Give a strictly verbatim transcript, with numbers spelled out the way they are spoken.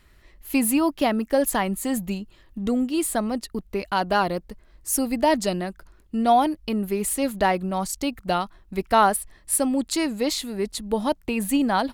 ਫਿਜ਼ੀਓਕੈਮੀਕਲ sciences ਦੀ ਡੂੰਘੀ ਸਮਝ ਉੱਤੇ ਅਧਾਰਤ ਸੁਵਿਧਾਜਨਕ, ਨਾਨ ਇਨਵੇਸਿਵ ਡਾਇਗਨੌਸਟਿਕ ਦਾ ਵਿਕਾਸ ਸਮੁੱਚੇ ਵਿਸ਼ਵ ਵਿੱਚ ਬਹੁਤ ਤੇਜ਼ੀ ਨਾਲ